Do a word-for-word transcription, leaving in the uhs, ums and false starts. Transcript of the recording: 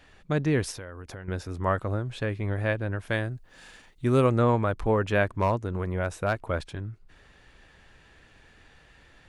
"My dear sir," returned Missus Markleham, shaking her head and her fan, "you little know my poor Jack Maldon when you ask that question."